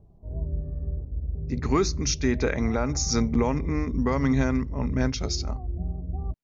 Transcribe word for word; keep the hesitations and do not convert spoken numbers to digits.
Die größten Städte Englands sind London, Birmingham und Manchester.